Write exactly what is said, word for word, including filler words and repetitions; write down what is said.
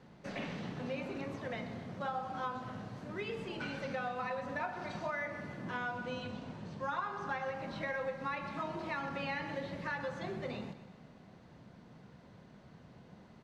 Amazing instrument. Well, um, three C Ds ago, I was about to record um, the Brahms Violin Concerto with my hometown band, the Chicago Symphony.